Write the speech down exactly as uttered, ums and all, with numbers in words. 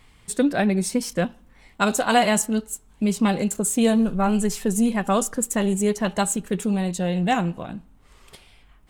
Bestimmt eine Geschichte. Aber zuallererst wird es mich mal interessieren, wann sich für Sie herauskristallisiert hat, dass Sie Kulturmanagerin werden wollen.